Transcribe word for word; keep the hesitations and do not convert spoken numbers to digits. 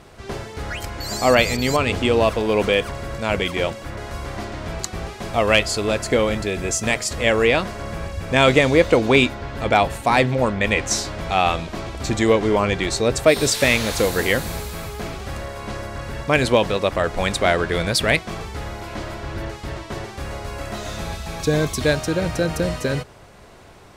Alright, and you want to heal up a little bit. Not a big deal. Alright, so let's go into this next area. Now, again, we have to wait about five more minutes um, to do what we want to do. So let's fight this Fang that's over here. Might as well build up our points while we're doing this, right? Dun, dun, dun, dun, dun, dun, dun.